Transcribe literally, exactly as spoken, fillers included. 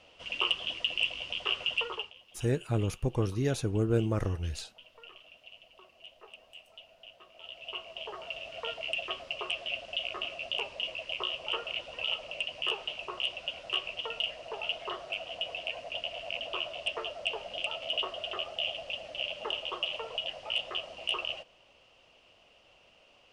C a los pocos días se vuelven marrones.